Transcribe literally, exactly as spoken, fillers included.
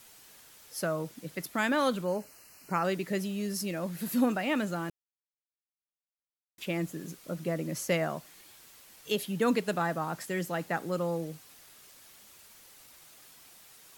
So if it's Prime eligible, probably because you use, you know, Fulfillment by Amazon, chances of getting a sale. If you don't get the buy box, there's like that little